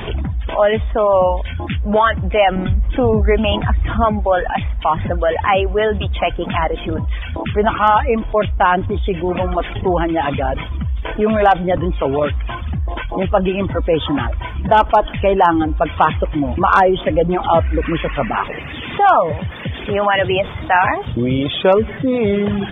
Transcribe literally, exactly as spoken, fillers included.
also want them to remain as humble as possible. I will be checking attitudes. Pinaka-importante siguro matutuhan niya agad yung love niya dun sa work, yung pagiging professional. Dapat kailangan pagpasok mo, maayos agad yung outlook mo sa trabaho. So, you want to be a star? We shall see.